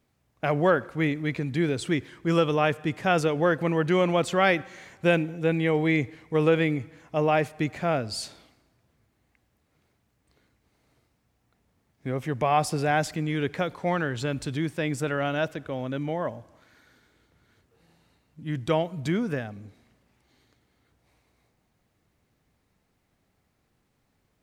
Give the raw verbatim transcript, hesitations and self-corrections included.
At work, we, we can do this. We we live a life because at work, when we're doing what's right, then then you know we we're living a life because. You know, if your boss is asking you to cut corners and to do things that are unethical and immoral, you don't do them.